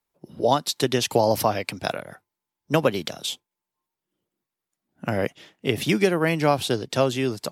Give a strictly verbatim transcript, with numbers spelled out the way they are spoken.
wants to disqualify a competitor. Nobody does. All right. If you get a range officer that tells you that the